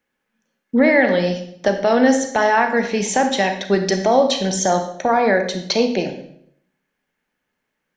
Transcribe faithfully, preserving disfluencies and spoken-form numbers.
Rarely, the bonus biography subject would divulge himself prior to taping.